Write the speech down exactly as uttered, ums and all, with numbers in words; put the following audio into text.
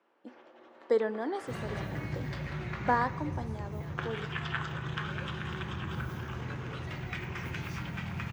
pero no necesariamente va acompañado por